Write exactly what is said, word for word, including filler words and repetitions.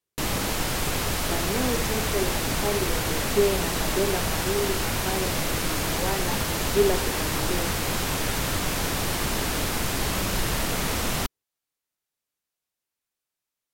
Maeneo tisa ya hifadhi ya pekee na madola mawili ambayo yanatawala bila kutambuliwa.